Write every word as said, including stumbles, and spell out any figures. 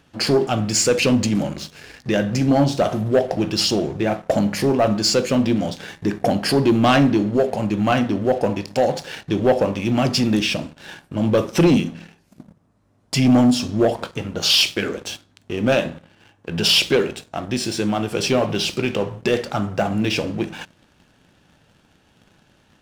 control and deception demons. They are demons that walk with the soul. They are control and deception demons. They control the mind. They walk on the mind. They walk on the thought. They walk on the imagination. Number three, demons walk in the spirit. Amen. The spirit. And this is a manifestation of the spirit of death and damnation.